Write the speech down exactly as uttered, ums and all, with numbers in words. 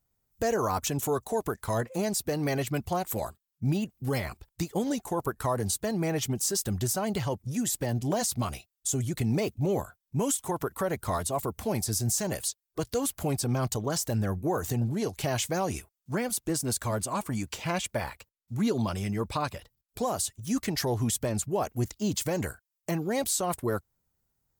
better option for a corporate card and spend management platform. Meet Ramp, the only corporate card and spend management system designed to help you spend less money so you can make more. Most corporate credit cards offer points as incentives, but those points amount to less than their worth in real cash value. Ramp's business cards offer you cash back, real money in your pocket. Plus, you control who spends what with each vendor. And Ramp's software